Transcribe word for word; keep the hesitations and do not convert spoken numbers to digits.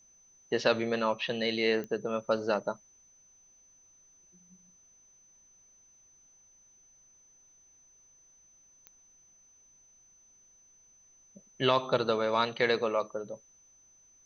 जैसे अभी मैंने ऑप्शन नहीं लिए होते तो मैं फंस जाता। लॉक कर दो भाई, वानखेड़े को लॉक कर दो।